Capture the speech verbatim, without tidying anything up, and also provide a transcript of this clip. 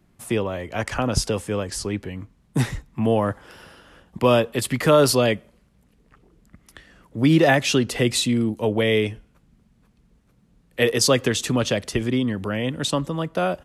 feel like I kind of still feel like sleeping more, but it's because like weed actually takes you away. It's like there's too much activity in your brain or something like that.